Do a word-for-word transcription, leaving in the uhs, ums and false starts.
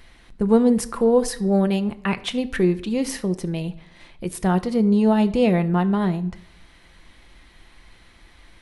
The woman's coarse warning actually proved useful to me. It started a new idea in my mind.